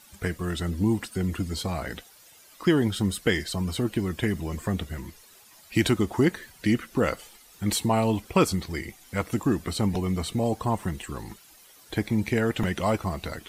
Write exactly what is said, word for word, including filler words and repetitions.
papers and moved them to the side, clearing some space on the circular table in front of him. He took a quick, deep breath and smiled pleasantly at the group assembled in the small conference room, taking care to make eye contact